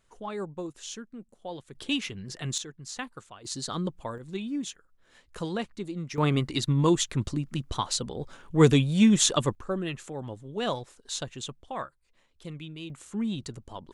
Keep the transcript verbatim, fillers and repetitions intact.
require both certain qualifications and certain sacrifices on the part of the user. Collective enjoyment is most completely possible where the use of a permanent form of wealth, such as a park, can be made free to the public.